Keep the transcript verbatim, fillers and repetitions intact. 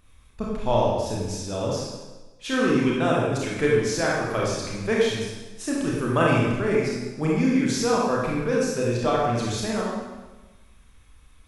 But Paul, said Missus Ellis, surely you would not have Mister Goodwin sacrifice his convictions simply for money and praise, when you yourself are convinced that his doctrines are sound.